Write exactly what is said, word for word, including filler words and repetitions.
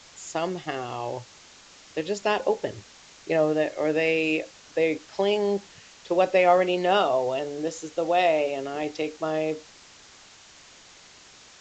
somehow they're just not open, you know, that, or they they cling to what they already know, and this is the way, and I take my